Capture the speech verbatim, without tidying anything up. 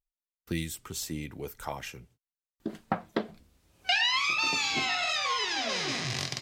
Please proceed with caution.